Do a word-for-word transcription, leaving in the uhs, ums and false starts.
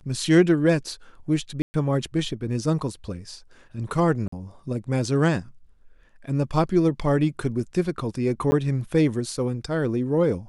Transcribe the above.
Monsieur de Retz wished to become archbishop in his uncle's place, and cardinal, like Mazarin, and the popular party could with difficulty accord him favours so entirely royal.